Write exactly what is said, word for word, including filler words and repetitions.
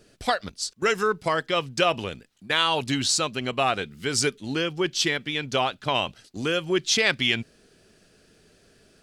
Apartments, River Park of Dublin. Now do something about it. Visit live with champion dot com. Live with Champion.